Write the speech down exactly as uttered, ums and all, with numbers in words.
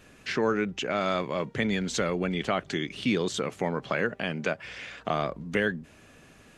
shortage of opinions uh, when you talk to Heels, a former player, and uh, uh, very